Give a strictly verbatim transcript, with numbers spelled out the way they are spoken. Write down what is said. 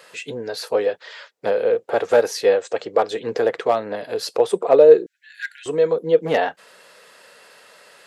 inne swoje perwersje w taki bardziej intelektualny sposób, ale jak rozumiem, nie. nie.